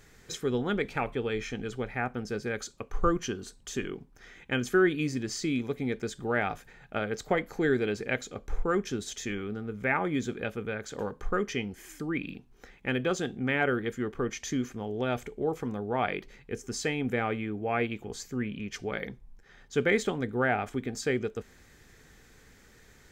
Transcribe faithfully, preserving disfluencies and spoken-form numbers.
for the limit calculation is what happens as x approaches two. And it's very easy to see looking at this graph. Uh, it's quite clear that as x approaches two, then the values of f of x are approaching three. And it doesn't matter if you approach two from the left or from the right. It's the same value, y equals three each way. So based on the graph, we can say that the